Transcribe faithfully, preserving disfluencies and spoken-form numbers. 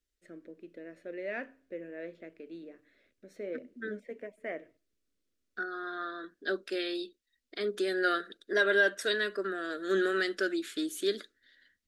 un poquito la soledad, pero a la vez la quería. No sé, no sé qué hacer. Ah, ok, entiendo. La verdad suena como un momento difícil.